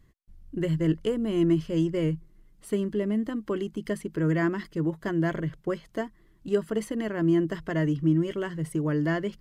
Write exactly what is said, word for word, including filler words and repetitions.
Desde el M M G I D se implementan políticas y programas que buscan dar respuesta y ofrecen herramientas para disminuir las desigualdades